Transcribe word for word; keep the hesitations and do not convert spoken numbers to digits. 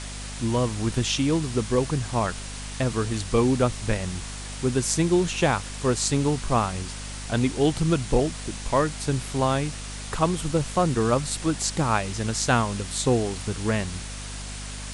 Love with the shield of the broken heart, ever his bow doth bend, with a single shaft for a single prize, and the ultimate bolt that parts and flies comes with a thunder of split skies and a sound of souls that rend.